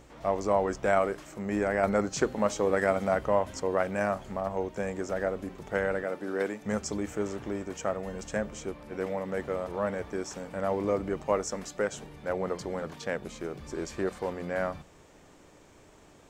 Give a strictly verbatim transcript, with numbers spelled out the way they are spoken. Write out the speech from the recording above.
I was always doubted. For me, I got another chip on my shoulder I got to knock off. So right now, my whole thing is I got to be prepared. I got to be ready mentally, physically to try to win this championship. If they want to make a run at this, and, and I would love to be a part of something special. That window to win the championship is here for me now.